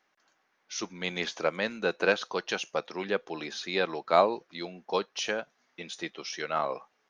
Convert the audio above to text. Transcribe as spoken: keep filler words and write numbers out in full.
Subministrament de tres cotxes patrulla policia local i un cotxe institucional.